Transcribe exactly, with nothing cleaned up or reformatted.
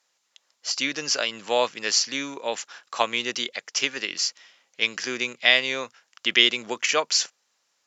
Students are involved in a slew of community activities, including annual debating workshops,